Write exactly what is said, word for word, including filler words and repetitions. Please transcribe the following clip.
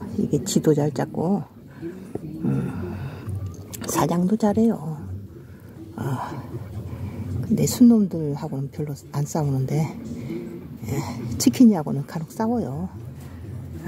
이게 지도 잘 짰고 음, 사장도 잘해요. 아, 근데 순놈들하고는 별로 안 싸우는데 예, 치킨이하고는 간혹 싸워요.